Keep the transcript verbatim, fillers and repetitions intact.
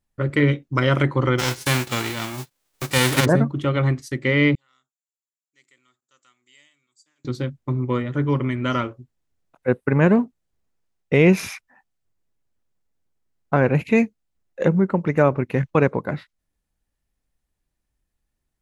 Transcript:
para que vaya a recorrer el centro, digamos. Porque a veces he Claro, escuchado que la gente se queja de que no está tan bien, no sé. Entonces, pues me podías recomendar algo. el primero es, a ver, es que es muy complicado porque es por épocas.